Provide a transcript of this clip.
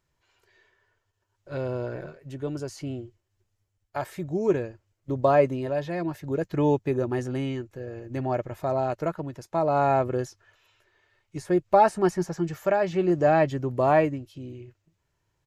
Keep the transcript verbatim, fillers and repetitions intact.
uh, digamos assim, a figura do Biden, ela já é uma figura trôpega, mais lenta, demora para falar, troca muitas palavras. Isso aí passa uma sensação de fragilidade do Biden, que